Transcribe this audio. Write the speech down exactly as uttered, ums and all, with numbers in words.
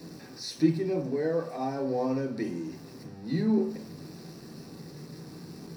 Speaking of where I want to be, you